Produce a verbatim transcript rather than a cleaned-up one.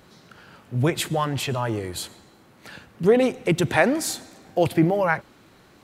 Which one should I use? Really, it depends, or to be more accurate,